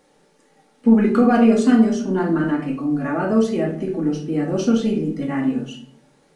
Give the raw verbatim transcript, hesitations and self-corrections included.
Publicó varios años un almanaque con grabados y artículos piadosos y literarios.